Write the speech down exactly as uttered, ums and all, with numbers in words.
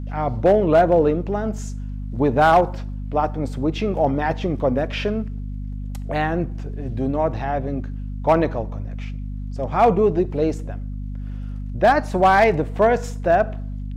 uh, bone level implants without platinum switching or matching connection and do not having conical connection. So how do they place them? That's why the first step